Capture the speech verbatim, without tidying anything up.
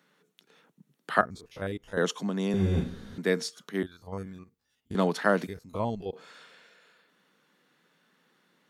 patterns of play, players coming in mm. in dense period of time, and you know it's hard to get them going. But